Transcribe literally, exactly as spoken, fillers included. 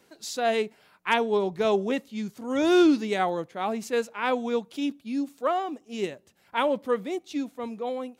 doesn't say, I will go with you through the hour of trial. He says, I will keep you from it. I will prevent you from going